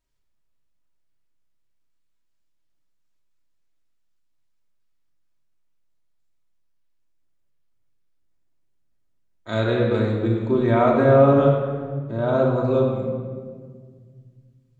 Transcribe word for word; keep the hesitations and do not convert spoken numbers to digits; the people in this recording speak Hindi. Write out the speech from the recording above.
अरे भाई बिल्कुल याद है। और यार मतलब